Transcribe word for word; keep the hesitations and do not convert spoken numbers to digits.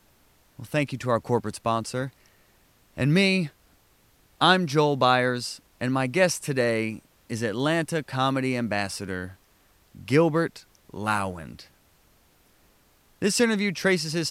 Well, thank you to our corporate sponsor. And me, I'm Joel Byers, and my guest today is Atlanta comedy ambassador Gilbert Lowand. This interview traces his